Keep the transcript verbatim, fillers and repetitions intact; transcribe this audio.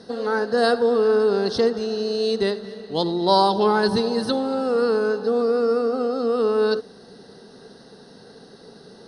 عذاب شديد والله عزيز ذو